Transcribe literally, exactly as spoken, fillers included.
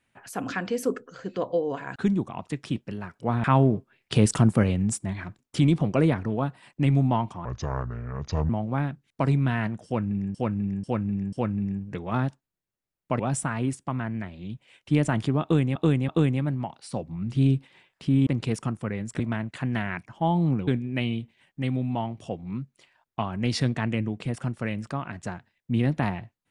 สำคัญที่สุดคือตัว O ค่ะขึ้นอยู่กับ objective เป็นหลักว่าเข้า case conference นะครับทีนี้ผมก็เลยอยากรู้ว่าในมุมมองของอาจารย์เนี่ยอาจารย์มองว่าปริมาณคนคนคนคนหรือว่าหรือว่าไซส์ประมาณไหนที่อาจารย์คิดว่าเออเนี้ยเออเนี้ยเออเนี้ยมันเหมาะสมที่ที่เป็น case conference ปริมาณขนาดห้องหรือในในมุมมองผมเอ่อในเชิงการเรียนรู้ case conference ก็อาจจะมีตั้งแต่